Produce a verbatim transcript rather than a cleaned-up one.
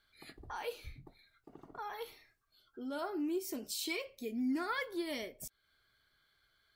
I, I love me some chicken nuggets.